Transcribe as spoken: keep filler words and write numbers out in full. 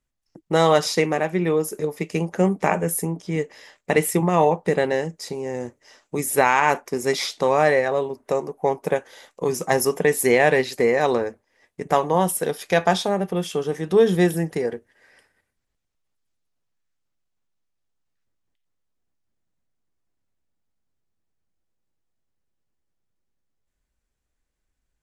Não, achei maravilhoso. Eu fiquei encantada, assim, que parecia uma ópera, né? Tinha os atos, a história, ela lutando contra os- as outras eras dela e tal. Nossa, eu fiquei apaixonada pelo show, já vi duas vezes inteiro.